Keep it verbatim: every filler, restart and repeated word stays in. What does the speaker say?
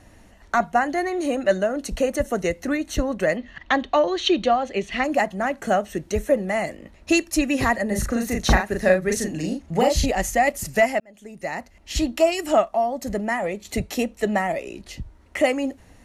abandoning him alone to cater for their three children, and all she does is hang at nightclubs with different men. Heap T V had an exclusive chat with her recently where she asserts vehemently that she gave her all to the marriage to keep the marriage, claiming